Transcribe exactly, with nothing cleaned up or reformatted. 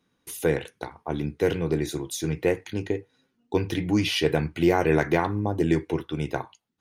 L'offerta all'interno delle soluzioni tecniche contribuisce ad ampliare la gamma delle opportunità.